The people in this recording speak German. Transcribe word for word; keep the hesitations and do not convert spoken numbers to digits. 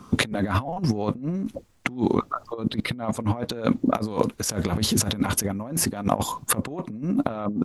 Kinder gehauen wurden, du, also die Kinder von heute, also ist ja, glaube ich, seit den achtziger, neunzigern auch verboten, ähm,